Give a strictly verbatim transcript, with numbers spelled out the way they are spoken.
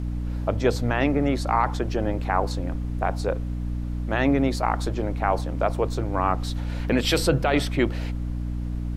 of just manganese, oxygen, and calcium. That's it. Manganese, oxygen, and calcium. That's what's in rocks. And it's just a dice cube.